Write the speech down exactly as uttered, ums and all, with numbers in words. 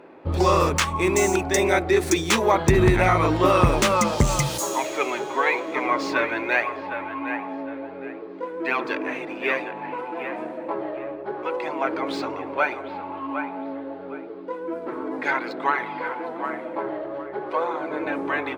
Plug, and anything I did for you, I did it out of love. I'm feeling great in my seven eight, Delta eighty-eight. Looking like I'm selling weight. God is great. Fine in that brandy.